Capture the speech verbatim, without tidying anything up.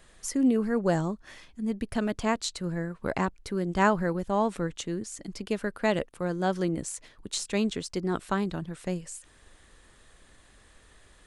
who knew her well and had become attached to her, were apt to endow her with all virtues and to give her credit for a loveliness which strangers did not find on her face.